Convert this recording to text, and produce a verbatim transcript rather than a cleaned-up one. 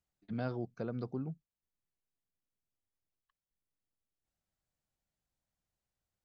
دماغ والكلام ده كله.